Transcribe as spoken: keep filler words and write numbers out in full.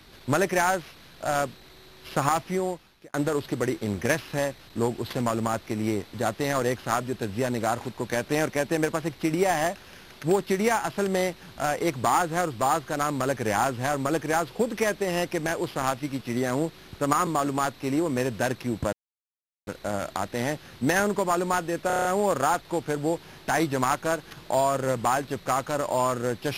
मलिक रियाज सहाफ़ियों के अंदर उसकी बड़ी इंग्रेस है, लोग उससे मालूमात के लिए जाते हैं। और एक साहब जो तज्जिया निगार खुद को कहते हैं और कहते हैं मेरे पास एक चिड़िया है, वो चिड़िया असल में एक बाज है और उस बाज का नाम मलिक रियाज है। और मलिक रियाज खुद कहते हैं कि मैं उस सहाफ़ी की चिड़िया हूँ, तमाम मालूमात के लिए वो मेरे दर के ऊपर आते हैं, मैं उनको मालूमात देता हूँ और रात को फिर वो टाई जमा कर और बाल चिपका कर और चश्मे